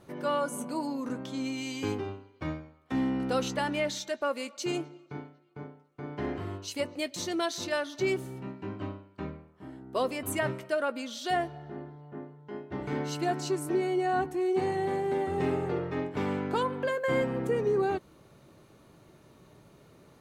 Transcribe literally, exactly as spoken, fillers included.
lekko z górki. Ktoś tam jeszcze powie ci: świetnie trzymasz się, aż dziw. Powiedz, jak to robisz, że świat się zmienia, a ty nie. Komplementy miłe.